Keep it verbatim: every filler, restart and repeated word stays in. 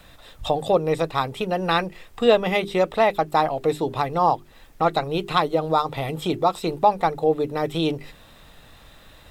ของคนในสถานที่นั้นๆเพื่อไม่ให้เชื้อแพร่กระจายออกไปสู่ภายนอกนอกจากนี้ไทยยังวางแผนฉีดวัคซีนป้องกันโควิด สิบเก้า